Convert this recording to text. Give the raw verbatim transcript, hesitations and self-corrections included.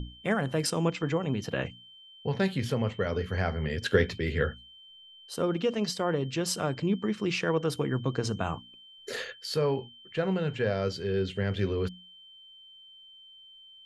Aaron, thanks so much for joining me today. Well, thank you so much, Bradley, for having me. It's great to be here. So to get things started, just uh, can you briefly share with us what your book is about? So Gentlemen of Jazz is Ramsey Lewis.